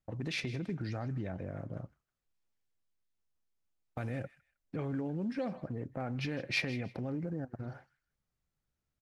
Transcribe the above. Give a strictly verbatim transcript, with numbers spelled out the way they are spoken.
Bir de şehir de güzel bir yer yani. Hani öyle olunca hani bence şey yapılabilir yani.